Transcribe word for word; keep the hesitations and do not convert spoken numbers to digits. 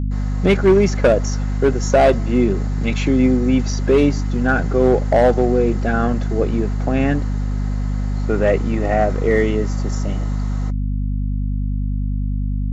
Make release cuts for the side view. Make sure you leave space. Do not go all the way down to what you have planned so that you have areas to sand.